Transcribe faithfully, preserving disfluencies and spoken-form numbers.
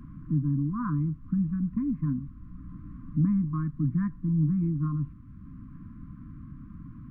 is a live presentation made by projecting these on a